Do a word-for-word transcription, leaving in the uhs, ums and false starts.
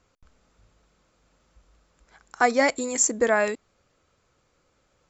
а я и не собираюсь